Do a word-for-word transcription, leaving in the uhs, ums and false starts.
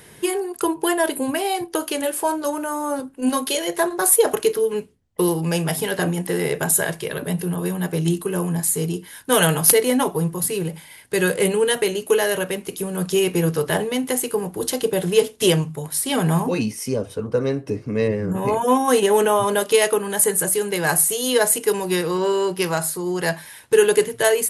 bien con buen argumento, que en el fondo uno no quede tan vacía, porque tú, tú me imagino también te debe pasar que de repente uno ve una película o una serie, no, no, no, serie no, pues imposible, pero en una película de repente que uno quede, pero totalmente así como, pucha, que perdí el tiempo, ¿sí o no? Uy, sí, absolutamente. Me, me- No, y uno, uno queda con una sensación de vacío, así como que, oh, qué basura. Pero lo que te estaba diciendo